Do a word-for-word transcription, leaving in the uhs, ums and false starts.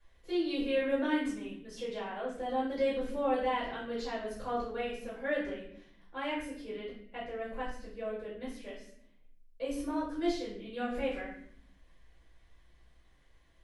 Seeing you here reminds me, Mister Giles, that on the day before that on which I was called away so hurriedly, I executed, at the request of your good mistress, a small commission in your favour.